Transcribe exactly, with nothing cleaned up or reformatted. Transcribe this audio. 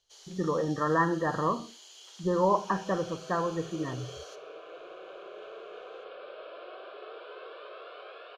título en Roland Garros, llegó hasta los octavos de final.